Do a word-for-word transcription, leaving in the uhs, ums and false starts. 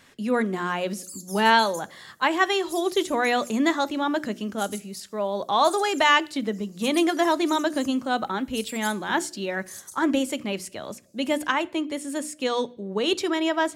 your knives well. I have a whole tutorial in the Healthy Mama Cooking Club. If you scroll all the way back to the beginning of the Healthy Mama Cooking Club on Patreon last year on basic knife skills, because I think this is a skill way too many of us